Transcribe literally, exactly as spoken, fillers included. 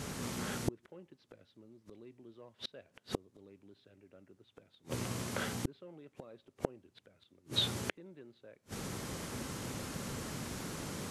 With pointed specimens, the label is offset so that the label is centered under the specimen. This only applies to pointed specimens. Pinned insects